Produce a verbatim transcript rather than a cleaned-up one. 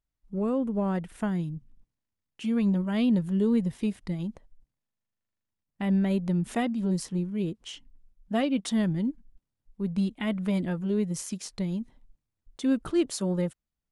worldwide fame during the reign of Louis the fifteenth and made them fabulously rich, they determined, with the advent of Louis the sixteenth, to eclipse all their